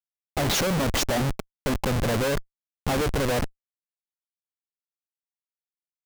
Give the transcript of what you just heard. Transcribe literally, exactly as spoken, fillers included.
Això no obstant, el comprador ha de provar